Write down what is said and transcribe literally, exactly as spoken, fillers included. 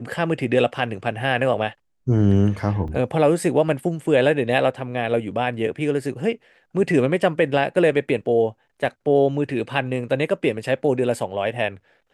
ค่ามือถือเดือนละพันถึงพันห้านึกออกไหม อืมครับผมเออพอเรารู้สึกว่ามันฟุ่มเฟือยแล้วเดี๋ยวนี้เราทำงานเราอยู่บ้านเยอะพี่ก็รู้สึกเฮ้ยมือถือมันไม่จำเป็นละก็เลยไปเปลี่ยนโปรจากโปรมือถือพันหนึ่งตอนนี้ก็เปลี่ยนเป็นใช้โปรเดือนละสองร้อยแทน